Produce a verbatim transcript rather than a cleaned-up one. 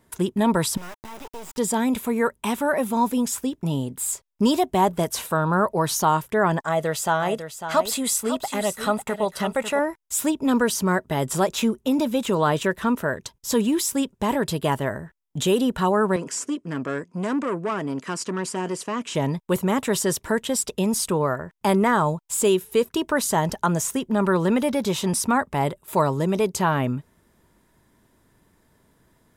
Sleep Number Smart Bed is designed for your ever-evolving sleep needs. Need a bed that's firmer or softer on either side? Either side helps you sleep, helps you at, a sleep comfortable at a comfortable temperature? Sleep Number Smart Beds let you individualize your comfort, so you sleep better together. J D Power ranks Sleep Number number one in customer satisfaction with mattresses purchased in-store. And now, save fifty percent on the Sleep Number Limited Edition Smart Bed for a limited time.